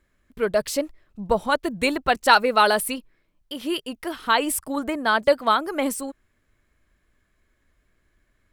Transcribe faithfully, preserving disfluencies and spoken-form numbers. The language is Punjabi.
ਪ੍ਰੋਡਕਸ਼ਨ ਬਹੁਤ ਦਿਲ ਪਰਚਾਵੇ ਵਾਲਾ ਸੀ। ਇਹ ਇੱਕ ਹਾਈ ਸਕੂਲ ਦੇ ਨਾਟਕ ਵਾਂਗ ਮਹਿਸੂਸ